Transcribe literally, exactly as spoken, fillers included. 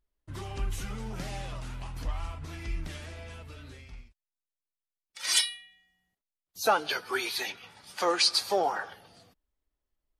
Thunder breathing, first form.